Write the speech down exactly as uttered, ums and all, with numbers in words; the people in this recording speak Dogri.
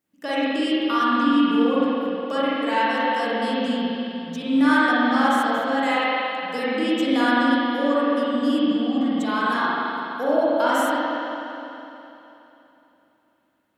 कंटी आंदी रोड उप्पर ट्रैवल करने दी जिन्ना लंबा सफर ऐ गड्डी चलानी होर इन्नी दूर जाना ओह् अस